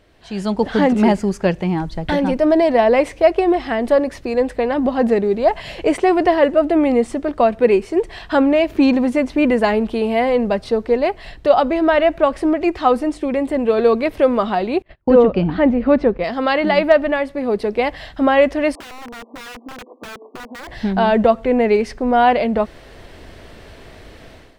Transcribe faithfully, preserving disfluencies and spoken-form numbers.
चीज़ों को खुद हाँ महसूस करते हैं आप जाके। हाँ जी, तो मैंने रियलाइज़ किया कि हमें हैंड्स ऑन एक्सपीरियंस करना बहुत ज़रूरी है, इसलिए with the help of the municipal corporations हमने फील्ड विजिट्स भी डिज़ाइन किए हैं इन बच्चों के लिए। तो अभी हमारे अप्रॉक्सीमेटली थाउजेंड स्टूडेंट्स इनरोल हो गए फ्रॉम मोहाली, हो तो, चुके हैं। हाँ जी, हो चुके हैं। हमारे लाइव वेबिनार्स भी हो चुके हैं। हमारे थोड़े doctor Naresh Kumar and doctor